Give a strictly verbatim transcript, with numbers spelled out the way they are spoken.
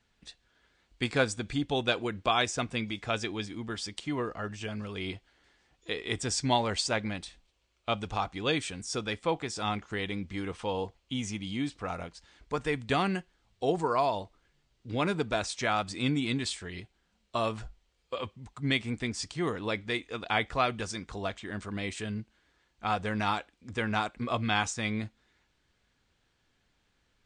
because the people that would buy something because it was uber secure are generally, it's a smaller segment of the population. So they focus on creating beautiful, easy to use products, but they've done overall one of the best jobs in the industry of, of making things secure. Like they, iCloud doesn't collect your information. Uh, they're not, they're not amassing